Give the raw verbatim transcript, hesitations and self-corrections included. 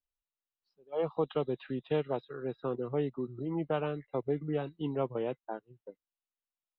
صدای خود را به توییتر و رسانه‌های گروهی میبرند تا بگویند این را باید تغییر داد.